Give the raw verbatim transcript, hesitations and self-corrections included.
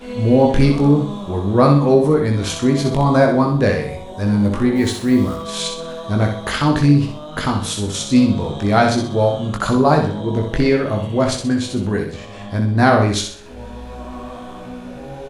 More people were run over in the streets upon that one day than in the previous three months, and a county council steamboat, the Isaac Walton, collided with the pier of Westminster Bridge and narrowly